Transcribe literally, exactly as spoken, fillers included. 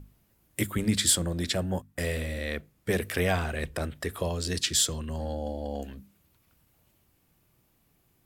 E quindi ci sono, diciamo, eh, per creare tante cose ci sono